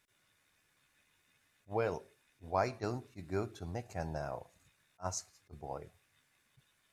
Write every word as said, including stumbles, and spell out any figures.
“Well, why don't you go to Mecca now?” asked the boy.